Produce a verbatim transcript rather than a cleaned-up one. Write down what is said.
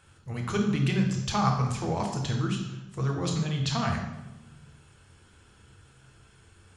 And we couldn't begin at the top and throw off the timbers, for there wasn't any time.